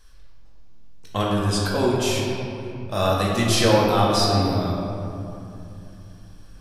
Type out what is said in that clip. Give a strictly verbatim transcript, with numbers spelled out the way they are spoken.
under this coach, uh, they did show it, obviously, uh,